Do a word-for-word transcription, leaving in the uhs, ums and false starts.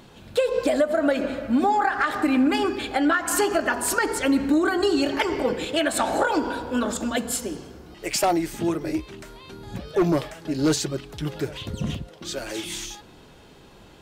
Kyk julle vir my môre agter die men en maak seker dat Smits en die boere nie hier inkom en ons sal grond onder ons kom uitstel. Ek staan hier voor my ouma Elizabeth Kloete se huis.